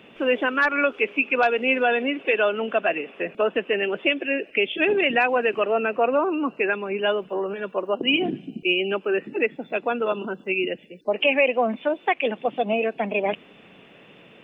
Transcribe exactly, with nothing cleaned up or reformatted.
De llamarlo que sí que va a venir, va a venir, pero nunca aparece. Entonces tenemos siempre que llueve el agua de cordón a cordón, nos quedamos aislados por lo menos por dos días y no puede ser eso. O sea, ¿cuándo vamos a seguir así? Porque es vergonzosa que los Pozos Negros están rebalsados.